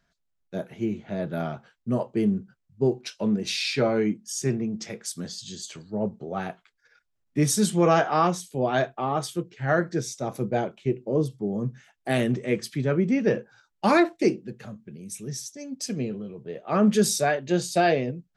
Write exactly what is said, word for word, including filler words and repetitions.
that he had uh, not been booked on this show, sending text messages to Rob Black. This is what I asked for. I asked for character stuff about Kit Osborne, and X P W did it. I think the company's listening to me a little bit. I'm just, say, just saying,